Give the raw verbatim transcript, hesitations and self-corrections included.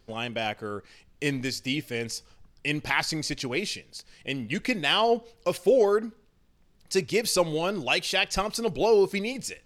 linebacker in this defense in passing situations. And you can now afford to give someone like Shaq Thompson a blow if he needs it.